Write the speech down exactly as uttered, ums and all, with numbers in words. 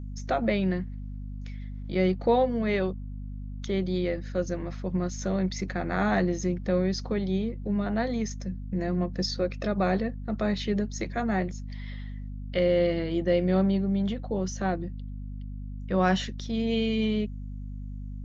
está bem, né. E aí como eu queria fazer uma formação em psicanálise, então eu escolhi uma analista, né, uma pessoa que trabalha a partir da psicanálise. Eh, e daí meu amigo me indicou, sabe. Eu acho que